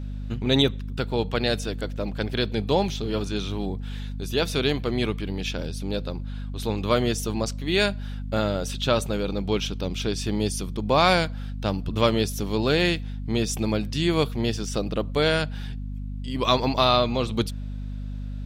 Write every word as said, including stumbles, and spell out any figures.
У меня нет такого понятия, как там конкретный дом, что я вот здесь живу. То есть я все время по миру перемещаюсь. У меня там, условно, два месяца в Москве, э, сейчас, наверное, больше там шесть-семь месяцев в Дубае, там два месяца в эл эй, месяц на Мальдивах, месяц в Сан-Тропе, и, а, а, а может быть...